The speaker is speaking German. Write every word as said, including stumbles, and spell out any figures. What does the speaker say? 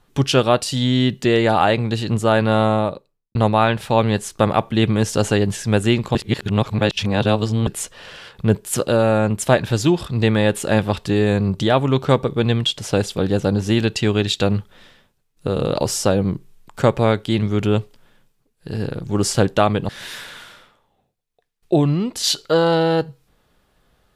Bucciarati, der ja eigentlich in seiner normalen Form jetzt beim Ableben ist, dass er jetzt nichts mehr sehen konnte, noch jetzt einen äh, zweiten Versuch, in dem er jetzt einfach den Diavolo-Körper übernimmt, das heißt, weil ja seine Seele theoretisch dann äh, aus seinem Körper gehen würde, äh, wurde es halt damit noch. Und äh,